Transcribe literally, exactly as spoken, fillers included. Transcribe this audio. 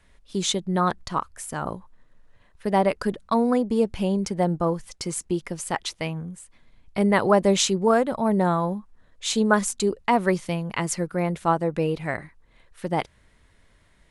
he should not talk so, for that it could only be a pain to them both to speak of such things, and that whether she would or no, she must do everything as her grandfather bade her, for that